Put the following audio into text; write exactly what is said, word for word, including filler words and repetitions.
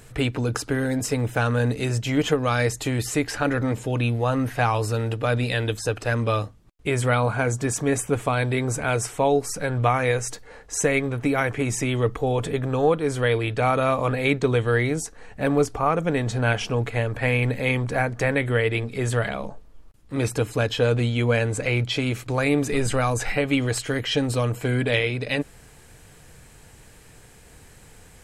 People experiencing famine is due to rise to six hundred forty-one thousand by the end of September. Israel has dismissed the findings as false and biased, saying that the I P C report ignored Israeli data on aid deliveries and was part of an international campaign aimed at denigrating Israel. Mister Fletcher, the U N's aid chief, blames Israel's heavy restrictions on food aid and